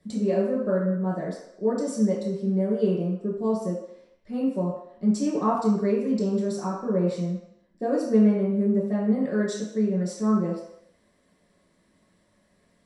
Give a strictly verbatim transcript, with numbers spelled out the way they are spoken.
to be overburdened mothers, or to submit to a humiliating, repulsive, painful, and too often gravely dangerous operation, those women in whom the feminine urge to freedom is strongest